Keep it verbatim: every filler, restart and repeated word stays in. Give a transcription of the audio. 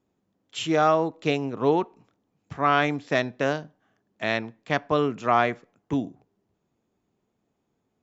Cheow Keng Road, Prime Centre and Keppel Drive Two